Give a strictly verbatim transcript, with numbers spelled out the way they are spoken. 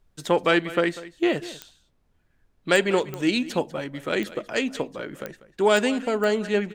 the top babyface? Yes. Maybe not the top babyface, but a top babyface. Do I think her reign's going to be